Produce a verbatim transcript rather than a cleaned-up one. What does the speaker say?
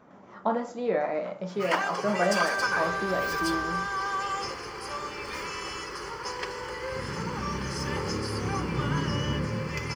honestly right actually right after but then like I was still like doing